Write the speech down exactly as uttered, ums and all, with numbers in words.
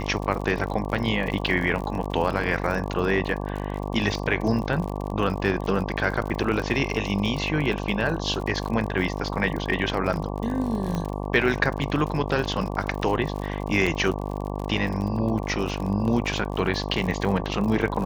hecho parte de esa compañía y que vivieron como toda la guerra dentro de ella, y les preguntan durante, durante cada capítulo de la serie, el inicio y el final es como entrevistas con ellos, ellos hablando. Pero el capítulo como tal son actores, y de hecho tienen muchos, muchos actores que en este momento son muy reconocidos